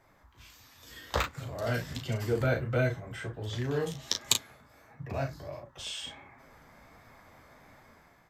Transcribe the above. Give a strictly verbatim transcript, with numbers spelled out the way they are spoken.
All right, can we go back to back on triple zero? Black box.